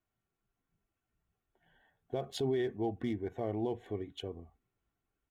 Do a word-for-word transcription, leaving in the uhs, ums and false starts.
That's the way it will be with our love for each other.